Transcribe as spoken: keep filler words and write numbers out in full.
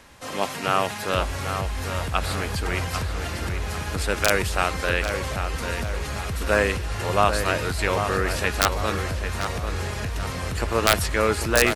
I'm off now to now to have something to eat. It's a very sad day. Very sad day. Today or last night was the old brewery Saint Athlon. A couple of nights ago it was late.